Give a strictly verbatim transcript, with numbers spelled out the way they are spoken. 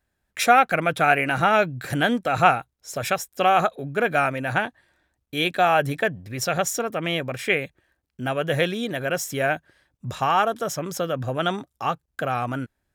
क्षा कर्मचारिणः घ्नन्तः सशस्त्राः उग्रगामिनः एकाधिकद्विसहस्रतमे वर्षे नवदेहलीनगरस्य भारतसंसदभवनम् आक्रामन्।